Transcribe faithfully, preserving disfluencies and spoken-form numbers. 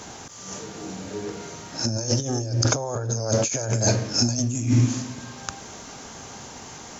найди мне от кого родила чарли найди